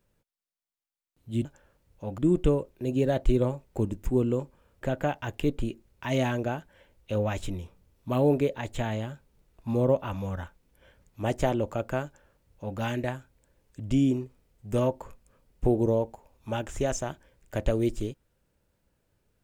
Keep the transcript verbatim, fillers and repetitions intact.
Ji ok duto nigi ratiro kod thuolo kaka aketi ayanga e wachni maonge achaya moro amora machalo kaka oganda, din, dhok, pogruok mag siasa kata weche